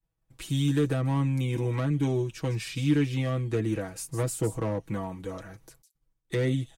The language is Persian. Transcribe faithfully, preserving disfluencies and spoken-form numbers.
پیل دمان نیرومند و چون شیر ژیان دلیر است و سهراب نام دارد. ای